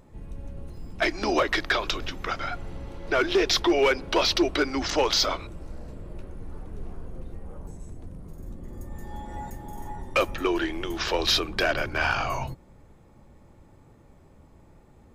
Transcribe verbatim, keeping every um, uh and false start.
I knew I could count on you, brother. Now let's go and bust open New Folsom. Uploading New Folsom data now.